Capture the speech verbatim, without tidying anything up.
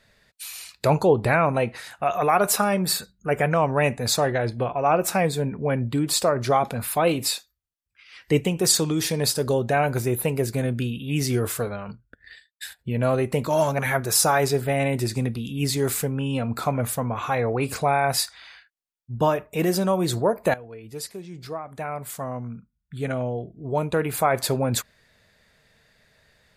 don't go down. Like a, a lot of times, like I know I'm ranting, sorry guys, but a lot of times when, when dudes start dropping fights, they think the solution is to go down because they think it's going to be easier for them. You know, they think, oh, I'm going to have the size advantage. It's going to be easier for me. I'm coming from a higher weight class. But it doesn't always work that way. Just because you drop down from, you know, one thirty-five to one twenty.